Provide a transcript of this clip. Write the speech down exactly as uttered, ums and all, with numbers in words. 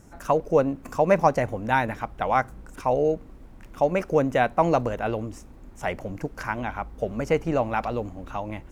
เขาควรเขาไม่พอใจผมได้นะครับแต่ว่าเขาเขาไม่ควรจะต้องระเบิดอารมณ์ใส่ผมทุกครั้งอะครับผมไม่ใช่ที่รองรับอารมณ์ของเขาไง